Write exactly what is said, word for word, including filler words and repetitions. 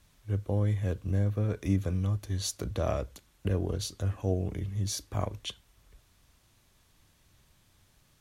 The boy had never even noticed that there was a hole in his pouch.